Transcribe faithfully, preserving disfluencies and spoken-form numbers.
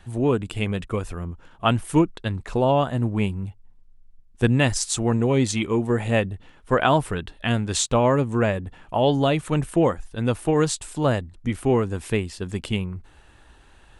Wood came at Guthrum, on foot and claw and wing. The nests were noisy overhead, for Alfred and the Star of Red, all life went forth, and the forest fled before the face of the king.